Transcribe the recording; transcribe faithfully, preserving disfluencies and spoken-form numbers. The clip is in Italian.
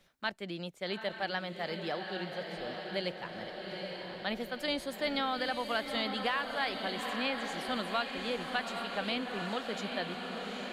Martedì inizia l'iter parlamentare di autorizzazione delle Camere. Manifestazioni in sostegno della popolazione di Gaza. I palestinesi si sono svolte ieri pacificamente in molte città di